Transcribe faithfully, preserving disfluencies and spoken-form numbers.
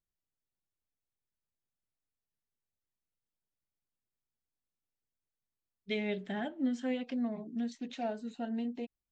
De verdad, no sabía que no, no escuchabas usualmente.